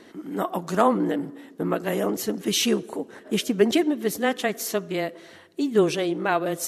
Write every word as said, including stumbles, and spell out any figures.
no, ogromnym, wymagającym wysiłku. Jeśli będziemy wyznaczać sobie i duże, i małe